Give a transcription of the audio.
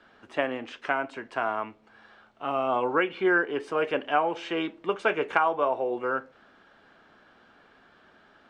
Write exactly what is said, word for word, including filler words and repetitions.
the ten inch concert tom. Uh, right here, it's like an L shape, looks like a cowbell holder.